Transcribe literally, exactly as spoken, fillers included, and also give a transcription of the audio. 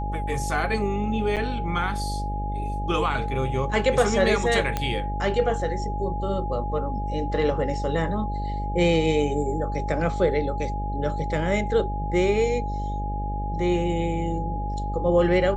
pensar en un nivel más global, creo yo. Hay que pasar ese, mucha energía. Hay que pasar ese punto bueno, bueno, entre los venezolanos, eh, los que están afuera y los que, los que están adentro, de, de como volver a